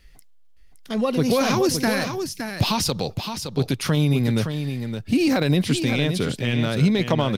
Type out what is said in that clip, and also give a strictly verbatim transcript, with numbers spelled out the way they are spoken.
And what did like, he well, say? How is like, that? Well, how is that possible? Possible with the training with and the, the training and the. He had an interesting he had an answer, interesting and uh, he may and, come uh, on the